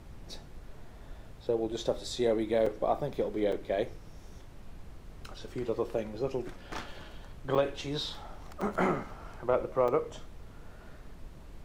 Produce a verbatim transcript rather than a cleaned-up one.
So we'll just have to see how we go, but I think it'll be okay. There's a few little things, little glitches about the product.